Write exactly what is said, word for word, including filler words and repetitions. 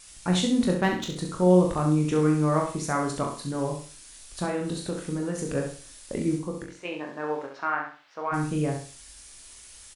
I shouldn't have ventured to call upon you during your office hours, Doctor Noor, but I understood from Elizabeth that you could be seen at no other time, so I'm here.